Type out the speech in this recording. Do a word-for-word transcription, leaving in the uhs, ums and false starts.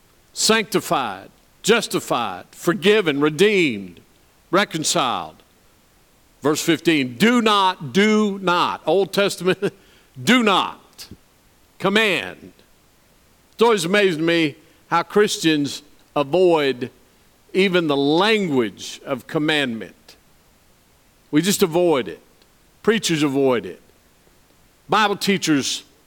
sanctified, justified, forgiven, redeemed, reconciled. Verse fifteen, do not, do not. Old Testament, do not. Command. It's always amazed me how Christians avoid even the language of commandment. We just avoid it. Preachers avoid it. Bible teachers